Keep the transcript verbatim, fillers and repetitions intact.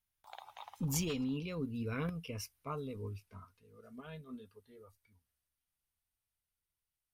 Zia Emilia udiva anche a spalle voltate e oramai non ne poteva più.